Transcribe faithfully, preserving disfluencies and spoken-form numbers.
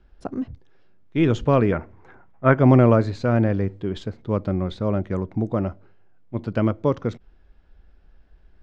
Kiitos paljon. Aika monenlaisissa ääneen liittyvissä tuotannoissa olenkin ollut mukana, mutta tämä podcast